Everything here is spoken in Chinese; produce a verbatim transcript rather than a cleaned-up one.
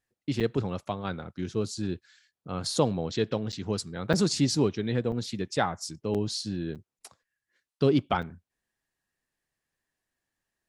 一些不同的方案啊，比如说是呃送某些东西或什么样，但是其实我觉得那些东西的价值都是都一般。